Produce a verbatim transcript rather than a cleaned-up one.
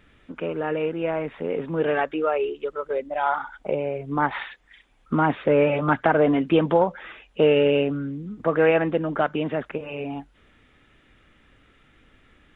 que la alegría es, es muy relativa y yo creo que vendrá eh, más más eh, más tarde en el tiempo, eh, porque obviamente nunca piensas que